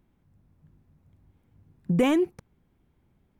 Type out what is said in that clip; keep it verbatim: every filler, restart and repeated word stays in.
dentro